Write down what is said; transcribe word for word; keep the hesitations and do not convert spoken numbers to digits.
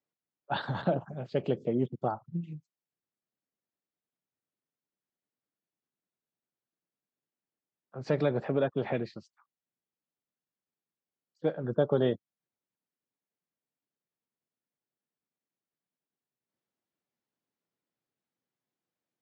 شكلك كيّفه صح. شكلك بتحب الأكل الحرش يا اسطى. س بتاكل إيه؟